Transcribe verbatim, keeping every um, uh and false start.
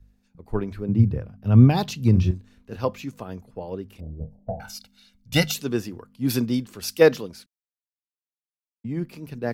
according to Indeed data, and a matching engine that helps you find quality candidates fast. Ditch the busy work. Use Indeed for scheduling. You can connect